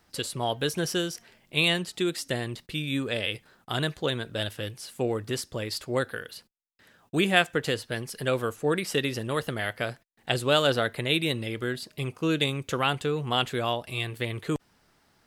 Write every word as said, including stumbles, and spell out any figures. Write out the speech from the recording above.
to small businesses and to extend P U A unemployment benefits for displaced workers. We have participants in over forty cities in North America, as well as our Canadian neighbors, including Toronto, Montreal, and Vancouver.